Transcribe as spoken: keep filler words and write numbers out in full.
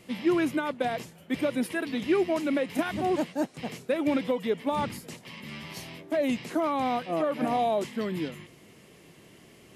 The U is not back because instead of the U wanting to make tackles, they want to go get blocks. Hey, come, oh, Irvin Hall Junior